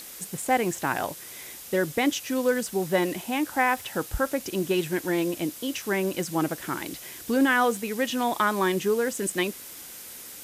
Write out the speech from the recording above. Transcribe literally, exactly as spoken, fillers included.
is the setting style. Their bench jewelers will then handcraft her perfect engagement ring, and each ring is one of a kind. Blue Nile is the original online jeweler since nineteen